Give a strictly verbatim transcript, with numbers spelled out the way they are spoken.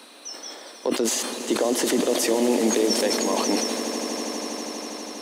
oder die ganze Vibration im Bild wegmachen.